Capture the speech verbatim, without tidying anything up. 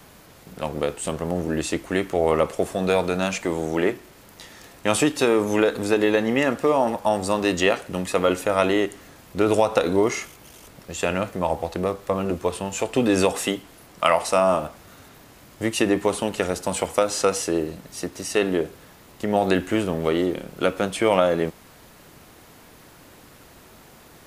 Donc bah, tout simplement vous le laissez couler pour la profondeur de nage que vous voulez. Et ensuite vous, vous allez l'animer un peu en, en faisant des jerks, donc ça va le faire aller de droite à gauche. C'est un leurre qui m'a rapporté pas, pas mal de poissons, surtout des orphies. Alors ça, vu que c'est des poissons qui restent en surface, ça c'était celle qui mordait le plus. Donc vous voyez, la peinture là, elle est